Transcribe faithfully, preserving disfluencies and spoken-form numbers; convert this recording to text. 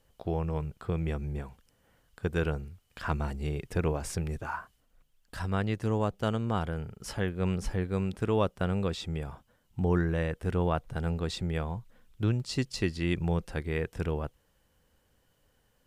구워놓은 그 몇 명, 그들은 가만히 들어왔습니다. 가만히 들어왔다는 말은 살금살금 들어왔다는 것이며 몰래 들어왔다는 것이며 눈치채지 못하게 들어왔